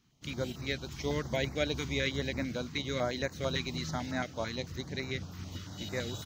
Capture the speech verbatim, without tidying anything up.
की गलती है। तो चोट बाइक वाले को भी आई है, लेकिन गलती जो हाइलक्स वाले की थी, सामने आपको हाइलक्स दिख रही है, ठीक है, उस